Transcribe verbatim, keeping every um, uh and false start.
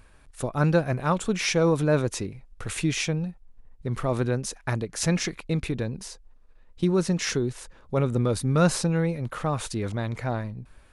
For under an outward show of levity, profusion, improvidence, and eccentric impudence, he was in truth one of the most mercenary and crafty of mankind.